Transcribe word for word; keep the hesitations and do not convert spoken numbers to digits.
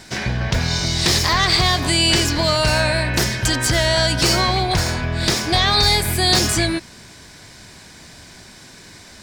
I have these words to tell you. Now listen to me.